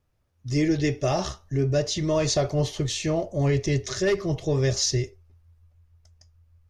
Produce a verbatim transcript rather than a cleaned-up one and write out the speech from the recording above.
Dès le départ, le bâtiment et sa construction ont été très controversés.